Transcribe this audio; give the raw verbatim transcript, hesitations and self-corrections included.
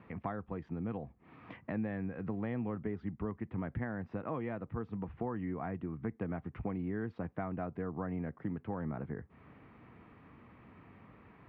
fireplace in the middle. And then the landlord basically broke it to my parents, said, oh, yeah, the person before you, I had to evict them after twenty years. I found out they're running a crematorium out of here.